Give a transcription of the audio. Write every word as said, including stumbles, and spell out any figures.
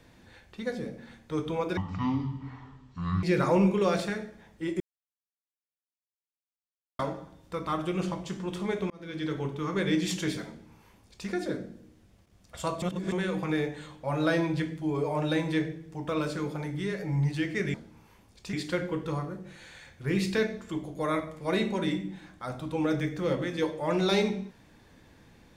ঠিক আছে? তো তোমাদের যে রাউন্ডগুলো আছে তো তার জন্য সবচেয়ে প্রথমে তোমাদের যেটা করতে হবে রেজিস্ট্রেশন। ঠিক আছে? সবচেয়ে প্রথমে ওখানে অনলাইন যে অনলাইন যে পোর্টাল আছে ওখানে গিয়ে নিজেকে রেজিস্টার করতে হবে। রেজিস্টার করার পরেই পরেই তো তোমরা দেখতে পাবে যে অনলাইন